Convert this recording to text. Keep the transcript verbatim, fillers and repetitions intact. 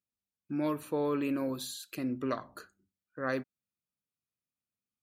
Morpholinos can block ribosome